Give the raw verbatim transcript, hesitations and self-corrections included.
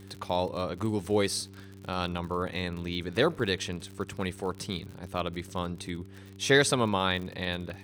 to call a Google Voice uh, number and leave their predictions for twenty fourteen. I thought it'd be fun to share some of mine and